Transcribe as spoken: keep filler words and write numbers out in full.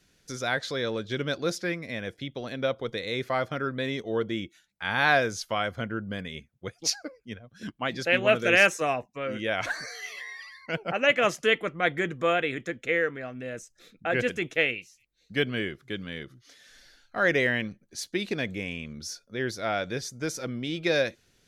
This is actually a legitimate listing, and if people end up with the A five hundred mini or the As five hundred mini, which, you know, might just they be one of those... They left an S off, but... Yeah. I think I'll stick with my good buddy who took care of me on this, uh, just in case. Good move. Good move. All right, Aaron. Speaking of games, there's uh, this this Amiga